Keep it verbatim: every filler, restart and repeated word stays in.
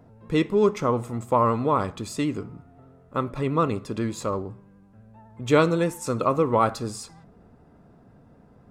People would travel from far and wide to see them, and pay money to do so. Journalists and other writers